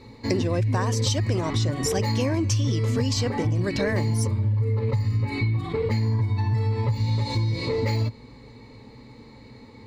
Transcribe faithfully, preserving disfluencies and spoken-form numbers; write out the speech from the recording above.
Enjoy fast shipping options like guaranteed free shipping and returns.